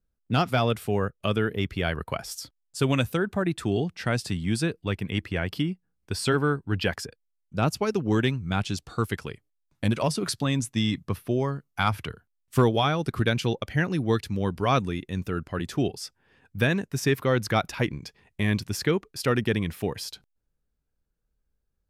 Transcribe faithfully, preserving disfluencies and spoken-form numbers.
not valid for other A P I requests. So when a third-party tool tries to use it like an A P I key, the server rejects it. That's why the wording matches perfectly. And it also explains the before-after. For a while, the credential apparently worked more broadly in third-party tools. Then the safeguards got tightened, and the scope started getting enforced.